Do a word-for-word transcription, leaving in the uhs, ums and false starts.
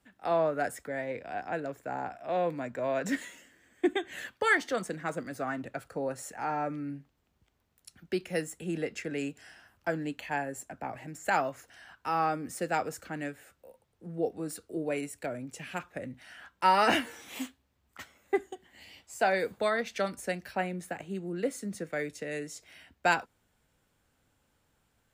Oh, that's great. I, I love that. Oh, my God. Boris Johnson hasn't resigned, of course, um, because he literally only cares about himself. Um, so that was kind of what was always going to happen. Uh, so Boris Johnson claims that he will listen to voters, but